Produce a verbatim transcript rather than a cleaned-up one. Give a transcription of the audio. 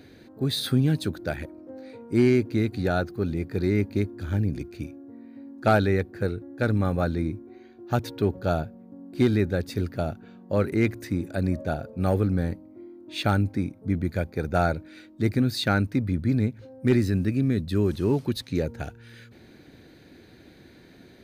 कोई सुइयां चुगता है। एक एक याद को लेकर एक एक कहानी लिखी। काले अक्षर, कर्मा वाली, हथ टोका, केले दा छिलका और एक थी अनीता। नॉवल में शांति बीबी का किरदार, लेकिन उस शांति बीबी ने मेरी जिंदगी में जो जो कुछ किया था